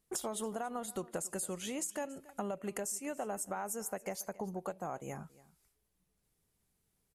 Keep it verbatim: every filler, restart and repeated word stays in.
Es resoldran els dubtes que sorgisquen en l'aplicació de les bases d'aquesta convocatòria.